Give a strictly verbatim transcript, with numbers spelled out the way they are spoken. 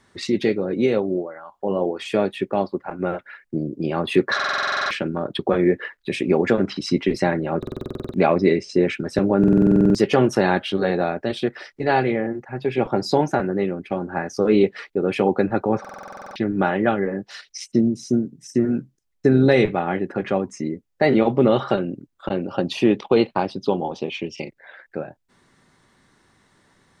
悉这个业务，然后了我需要去告诉他们你你要去看什么，就关于就是邮政体系之下你要了解一些什么相关一些政策呀之类的。但是意大利人他就是很松散的那种状态，所以有的时候跟他沟通是蛮让人心心心心累吧，而且特着急，但你又不能很很很去推他去做某些事情。对，